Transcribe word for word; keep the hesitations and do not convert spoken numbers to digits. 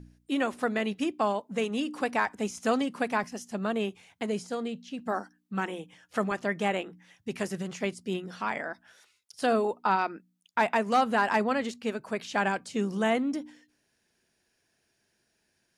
you know, for many people, they need quick, ac- they still need quick access to money, and they still need cheaper money from what they're getting because of interest rates being higher. So um, I, I love that. I want to just give a quick shout out to Lend